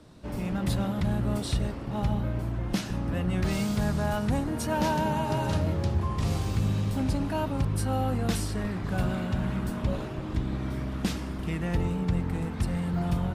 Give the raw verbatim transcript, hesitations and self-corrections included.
이 맘 전하고 싶어 When you ring my valentine 언젠가부터였을까 기다림의 끝에 너